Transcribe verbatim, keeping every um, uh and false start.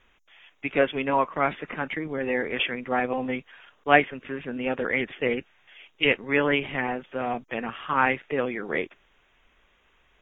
because we know across the country where they're issuing drive-only licenses in the other eight states, it really has uh, been a high failure rate.